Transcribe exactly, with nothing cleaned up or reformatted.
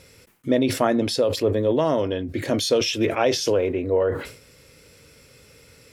many find themselves living alone and become socially isolating or